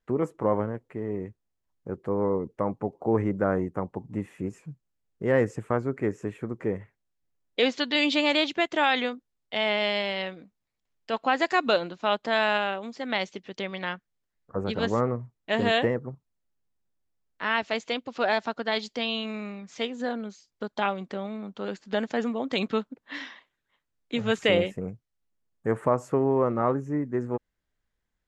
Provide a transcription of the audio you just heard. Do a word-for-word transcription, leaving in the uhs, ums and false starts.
futuras provas, né? Porque eu tô, tá um pouco corrida aí, tá um pouco difícil. E aí, você faz o quê? Você estuda o quê? Eu estudo engenharia de petróleo. É... Tô quase acabando, falta um semestre para eu terminar. Quase E você? acabando? Tem Aham. tempo? Ah, faz tempo, a faculdade tem seis anos total, então tô estudando faz um bom tempo. E Ah, sim, você? sim. Eu faço análise e desenvolvimento.